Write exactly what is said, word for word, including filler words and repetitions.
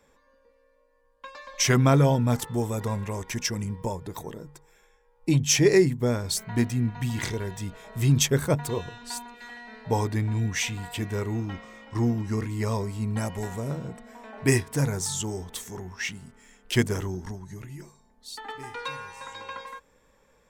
چه ملامت بود آن را که چنین باده خورد. این چه عیب است بدین بیخردی، وین چه خطاست. باده نوشی که در او روی و ریایی نبود، بهتر از زهد فروشی که در او روی و ریاست.